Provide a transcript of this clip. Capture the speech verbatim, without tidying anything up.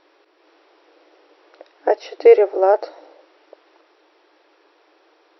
а четыре влад